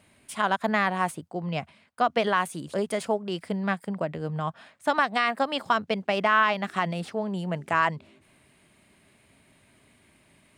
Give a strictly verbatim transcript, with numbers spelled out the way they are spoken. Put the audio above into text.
ชาวลัคนาราศีกุมเนี่ยก็เป็นราศีเอ้ยจะโชคดีขึ้นมากขึ้นกว่าเดิมเนาะสมัครงานก็มีความเป็นไปได้นะคะในช่วงนี้เหมือนกัน